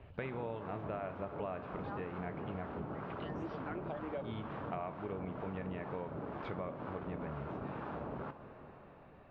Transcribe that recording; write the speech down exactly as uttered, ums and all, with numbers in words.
Paywall, nazdar, zaplať, prostě jinak, jinak a budou mít poměrně jako třeba hodně peněz.